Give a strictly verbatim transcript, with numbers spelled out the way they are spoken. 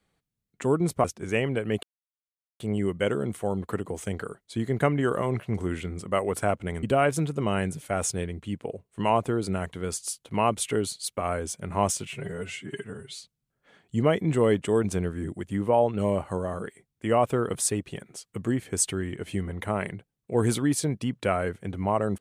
Jordan's podcast is aimed at making you a better informed critical thinker, so you can come to your own conclusions about what's happening. He dives into the minds of fascinating people, from authors and activists to mobsters, spies, and hostage negotiators. You might enjoy Jordan's interview with Yuval Noah Harari, the author of Sapiens, A Brief History of Humankind, or his recent deep dive into modern